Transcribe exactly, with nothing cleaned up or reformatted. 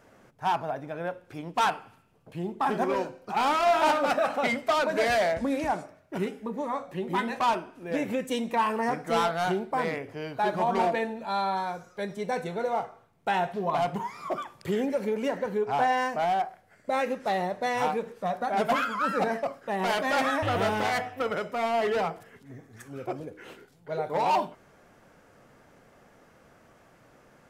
ถ้าภาษาจีนก็เรียกผิงปั้นผิงปั้นทะลุอ้าวผิงปั้นเนี่ยมึงอย่างนี้อ่ะมึงพูดเขาผิงปั้นนี่คือจีนกลางนะครับผิงปั้นแต่พอมาเป็นอ่าเป็นจีนใต้จิ๋วก็เรียกว่าแปะปัวผิงก็คือเรียบก็คือแปะแปะคือแปะแปะคือแปะแปะแปะพูดสินะแปะแปะแปะแปะแปะแปะแปะเนี่ยมือทำไม่ได้เวลา